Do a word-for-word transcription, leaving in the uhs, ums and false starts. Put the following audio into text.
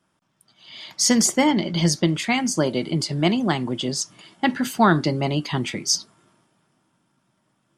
Since then it has been translated into many languages and performed in many countries.